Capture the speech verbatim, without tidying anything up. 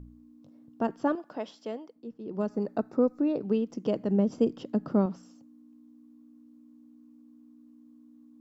But some questioned if it was an appropriate way to get the message across.